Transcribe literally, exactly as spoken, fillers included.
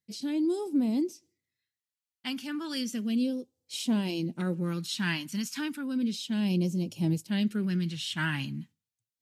shine movement. And Kim believes that when you shine, our world shines. And it's time for women to shine, isn't it, Kim? It's time for women to shine.